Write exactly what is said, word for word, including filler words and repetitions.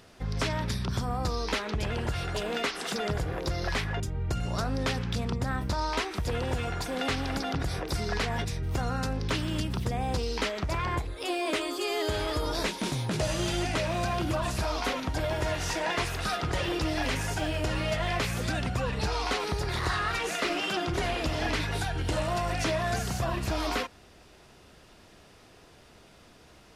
Hold on me, it's true. One look and I fall victim to the funky flavor that is you. Baby, you're so delicious. Baby, you're serious. Ice cream dream, you're just so tender.